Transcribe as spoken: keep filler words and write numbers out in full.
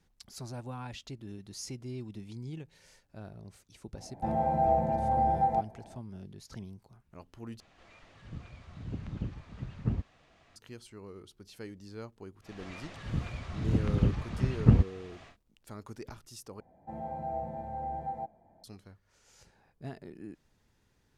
sans avoir acheté de, de C D ou de vinyle, euh, il faut passer par, par, la plateforme, par une plateforme de streaming, quoi. Alors pour l'utiliser, inscrire sur euh, Spotify ou Deezer pour écouter de la musique, mais euh, côté, enfin euh, côté artiste, façon de faire. Ben, euh,